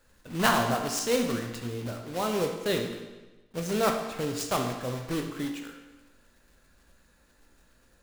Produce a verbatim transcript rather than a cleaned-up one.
Now that was savory to me that one would think was enough to turn the stomach of a brute creature.